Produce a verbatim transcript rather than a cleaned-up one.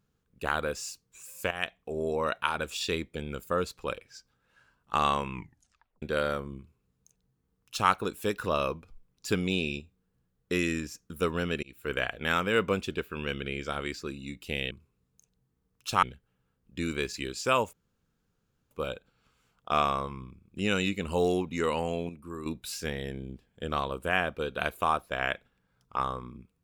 got us fat or out of shape in the first place. Um, and, um, Chocolate Fit Club, to me, is the remedy for that. Now, there are a bunch of different remedies. Obviously, you can do this yourself, but, um, you know, you can hold your own groups and, and all of that. But I thought that, um,